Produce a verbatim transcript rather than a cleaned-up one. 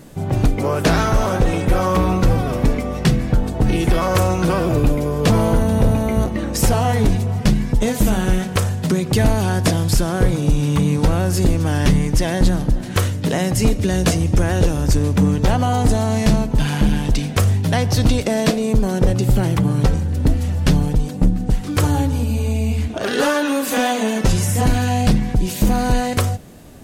But that one, it don't go. It don't go. Sorry if I break your heart, I'm sorry. It wasn't my intention. Plenty, plenty pressure to put diamonds on your body. Night to the early morning, the five money, money, money. Alone with decide if I